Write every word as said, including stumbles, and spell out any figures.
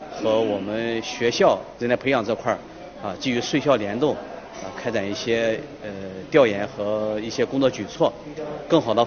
和我们学校人才培养这块儿啊，基于税校联动啊，开展一些呃调研和一些工作举措，更好的